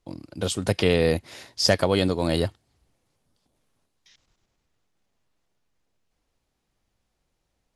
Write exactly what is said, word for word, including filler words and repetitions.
resulta que se acabó yendo con ella.